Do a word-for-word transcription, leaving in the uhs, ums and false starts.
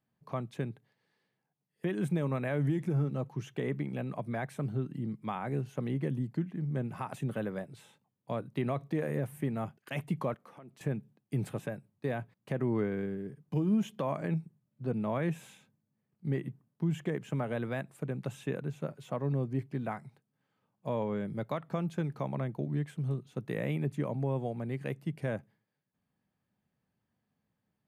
content. Fællesnævneren er i virkeligheden at kunne skabe en eller anden opmærksomhed i markedet, som ikke er ligegyldig, men har sin relevans. Og det er nok der, jeg finder rigtig godt content interessant. Det er, kan du øh, bryde støjen, the noise, med et budskab, som er relevant for dem, der ser det, så, så er du noget virkelig langt. Og øh, med godt content kommer der en god virksomhed, så det er en af de områder, hvor man ikke rigtig kan